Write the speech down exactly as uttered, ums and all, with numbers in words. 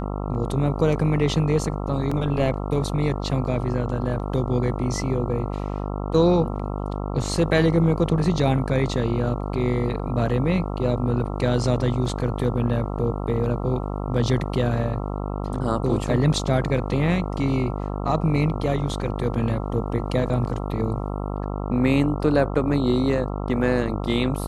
वो तो मैं आपको रिकमेंडेशन दे सकता हूँ, मैं लैपटॉप्स में ही अच्छा हूँ काफ़ी ज़्यादा, लैपटॉप हो गए, पीसी हो गए। तो उससे पहले कि मेरे को थोड़ी सी जानकारी चाहिए आपके बारे में कि आप मतलब क्या ज़्यादा यूज़ करते हो अपने लैपटॉप पे और आपको बजट क्या है। हाँ तो पूछो। पहले हम स्टार्ट करते हैं कि आप मेन क्या यूज़ करते हो अपने लैपटॉप पे, क्या काम करते हो? मेन तो लैपटॉप में यही है कि मैं गेम्स